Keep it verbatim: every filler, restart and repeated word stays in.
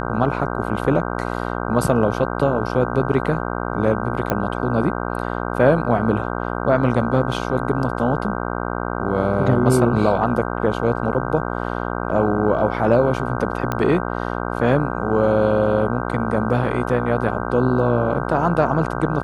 وملحك وفلفلك، ومثلا لو شطة او شوية بابريكا اللي هي البابريكا المطحونة دي، فاهم، واعملها واعمل جنبها بس شوية جبنة طماطم، ومثلا جميل. لو عندك شوية مربى او او حلاوة، شوف انت بتحب ايه، فاهم. وممكن جنبها ايه تاني يا دي عبد الله، انت عندك عملت الجبنة